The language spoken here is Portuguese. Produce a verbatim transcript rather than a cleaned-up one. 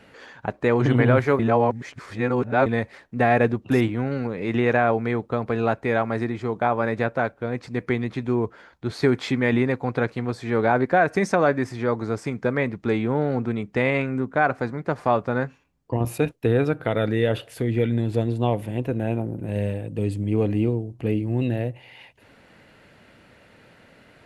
Até hoje o melhor jogo ele é o Augusto Gerodavi, né? Da era do Play um. Ele era o meio-campo ali lateral, mas ele jogava, né, de atacante, independente do, do seu time ali, né? Contra quem você jogava. E, cara, tem saudade desses jogos assim também, do Play um, do Nintendo. Cara, faz muita falta, né? Com certeza, cara, ali acho que surgiu ali nos anos noventa, né, é, dois mil ali, o Play um, né,